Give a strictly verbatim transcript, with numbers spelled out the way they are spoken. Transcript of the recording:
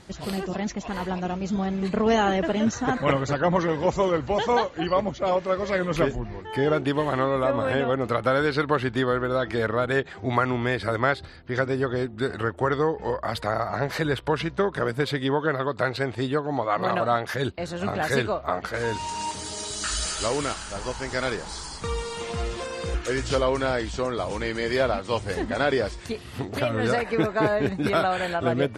Con el Torrens, que están hablando ahora mismo en rueda de prensa. Bueno, que sacamos el gozo del pozo y vamos a otra cosa que no sea qué, fútbol. Qué gran tipo Manolo Lama, bueno. ¿eh? Bueno, trataré de ser positivo, es verdad que errare humanum es. Además, fíjate yo que recuerdo hasta Ángel Expósito, que a veces se equivoca en algo tan sencillo como dar bueno, la hora a Ángel. Eso es un Ángel, clásico. Ángel. La una, las doce en Canarias. He dicho la una y son la una y media, las doce en Canarias. ¿Quién, ¿quién no se ha equivocado en decir la hora en la radio?